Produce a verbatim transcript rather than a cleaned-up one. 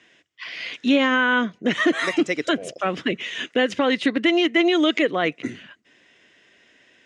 Yeah. That can take a That's toll. probably that's probably true, but then you then you look at, like